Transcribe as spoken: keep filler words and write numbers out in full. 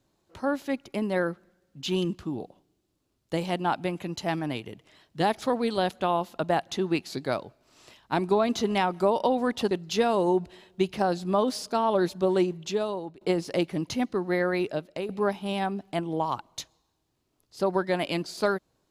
perfect in their gene pool. They had not been contaminated. That's where we left off about two weeks ago. I'm going to now go over to the Job, because most scholars believe Job is a contemporary of Abraham and Lot. So we're going to insert